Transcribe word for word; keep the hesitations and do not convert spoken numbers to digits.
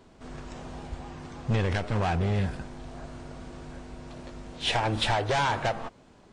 นี่แหละครับจังหวะนี้ชาญชาญาครับ